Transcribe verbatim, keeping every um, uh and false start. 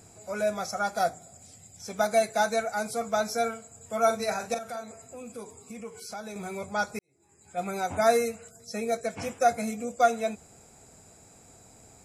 oleh masyarakat. Sebagai kader Ansor Banser, orang diajarkan untuk hidup saling menghormati dan menghargai sehingga tercipta kehidupan yang